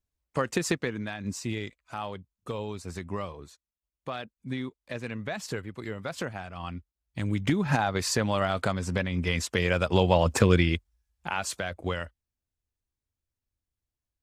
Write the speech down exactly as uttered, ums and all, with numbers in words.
participate in that and see how it goes as it grows. But the, as an investor, if you put your investor hat on, and we do have a similar outcome as the betting against beta, that low volatility aspect where